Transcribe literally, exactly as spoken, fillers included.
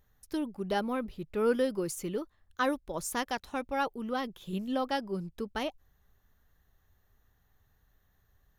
বস্তুৰ গুদামৰ ভিতৰলৈ গৈছিলো আৰু পচা কাঠৰ পৰা ওলোৱা ঘিণ লগা গোন্ধটো পাই